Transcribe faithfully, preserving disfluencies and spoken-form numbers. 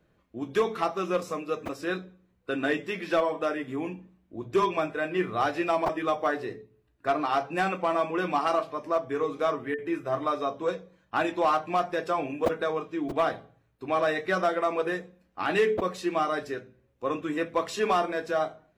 उद्योग खातं जर समजत नसेल तर नैतिक जबाबदारी घेऊन उद्योग मंत्र्यांनी राजीनामा दिला पाहिजे, कारण अज्ञानपणामुळे महाराष्ट्रातला बेरोजगार वेठीस धरला जातोय आणि तो आत्महत्याच्या उंबरट्यावरती उभा आहे। तुम्हाला एका दगडामध्ये अनेक पक्षी मारायचे, परंतु हे पक्षी मारण्याच्या